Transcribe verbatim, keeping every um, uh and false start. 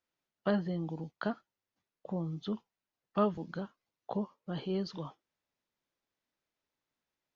bazenguruka ku nzu bavuga ko bahezwa